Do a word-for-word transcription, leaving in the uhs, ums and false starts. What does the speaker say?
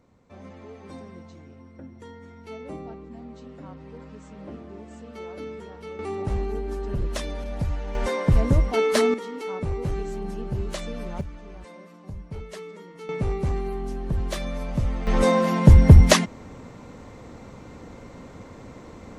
उत्तर लीजिए। Hello Putnam जी, आपको किसी ने दिल से याद किया है? उत्तर लीजिए। हेलो पटनम जी, आपको किसी ने दिल से याद किया है?